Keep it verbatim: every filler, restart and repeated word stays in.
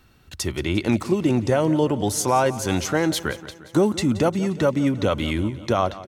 activity, including downloadable slides and transcript, go to w w w dot